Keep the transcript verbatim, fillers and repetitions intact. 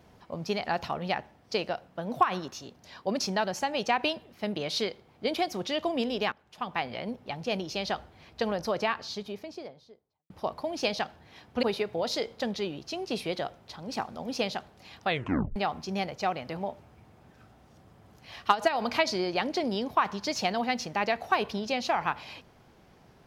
我们今天来讨论一下这个文化议题。我们请到的三位嘉宾分别是人权组织公民力量创办人杨建立先生、政论作家、时局分析人士破空先生、普利学博士、政治与经济学者程晓农先生。欢迎参加我们今天的焦点对幕。好，在我们开始杨振宁话题之前呢，我想请大家快评一件事儿哈。